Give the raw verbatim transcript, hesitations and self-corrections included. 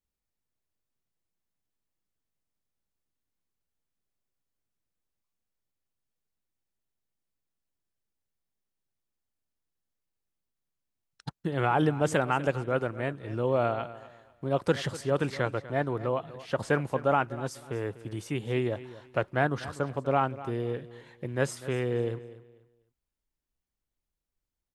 يا معلم، مثلا عندك سبايدر مان اللي هو من اكتر الشخصيات اللي شبه باتمان، واللي هو الشخصيه المفضله عند الناس في في دي سي هي باتمان، والشخصيه المفضله عند الناس في